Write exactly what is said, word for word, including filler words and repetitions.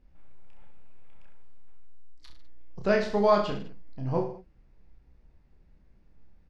Well, thanks for watching, and hope